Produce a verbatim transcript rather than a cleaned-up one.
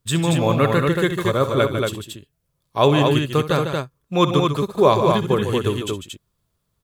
G ମୋ ମନଟା ଟିକେ ଖରାପ ଲାଗୁଚି, ଆଉ ଏ ଗୀତଟା ମୋ ଦୁଃଖକୁ ଆହୁରି ବଢ଼େଇ ଦଉଚି।